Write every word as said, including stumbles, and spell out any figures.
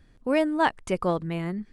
We're in luck, Dick, old man.